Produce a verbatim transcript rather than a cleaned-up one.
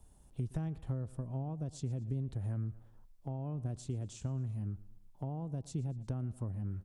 He thanked her for all that she had been to him, all that she had shown him, all that she had done for him.